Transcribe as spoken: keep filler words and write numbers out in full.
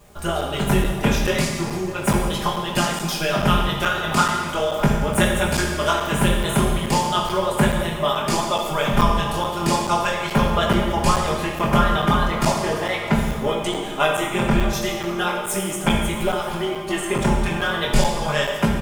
Da nichts in dir steckt, du Hurensohn, ich komm mit Eisenschwert an in deinem Heimdorf und setz ein Film bereit, wir sind mir so wie Warner Bros. Endlich mal God of Rap, hau den Trottel locker weg, ich komm bei dir vorbei und krieg von deiner mal den Kopf direkt. Und die einzige Bitch, die du nackt siehst, wenn sie flach liegt, ist gedruckt in einem Pornoheft.